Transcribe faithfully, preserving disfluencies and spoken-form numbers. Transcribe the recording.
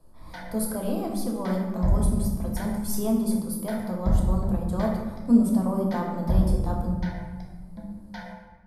то, скорее всего, это там восемьдесят процентов, семьдесят процентов успех того, что он пройдет ну, на второй этап, на третий этап.